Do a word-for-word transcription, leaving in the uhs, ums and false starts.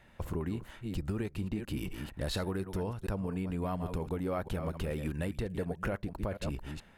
bũrũri Kithure Kindiki nĩ acagũrĩtwo ta mũnini wa mũtongoria wa kĩama kĩa United Democratic Party